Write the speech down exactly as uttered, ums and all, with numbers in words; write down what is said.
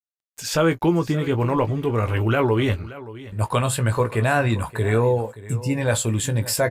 sabe cómo tiene que ponerlo a punto para regularlo bien. Nos conoce mejor que nadie, nos creó y tiene la solución exacta